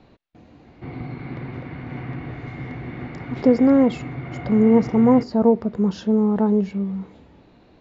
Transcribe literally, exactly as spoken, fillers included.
а ты знаешь что у меня сломался ропот машину оранжевую